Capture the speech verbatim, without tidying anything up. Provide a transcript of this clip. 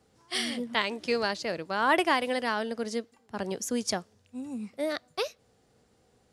Thank you മാഷെ. ഒരുപാട് കാര്യങ്ങൾ രാഹുലിനെ കുറിച്ച് പറഞ്ഞു. സൂചിച്ചോ?